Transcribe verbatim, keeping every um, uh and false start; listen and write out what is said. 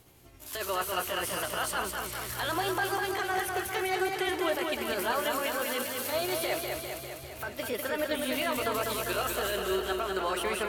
Tego akurat teraz się zapraszam. A na moim bazowym kanale z Kamieniami też były takie dinozaury, moje drogie. No i wiecie, faktycznie, to mnie to zdziwiło, bo to była jakieś grosze rzędu, naprawdę było osiemdziesiąt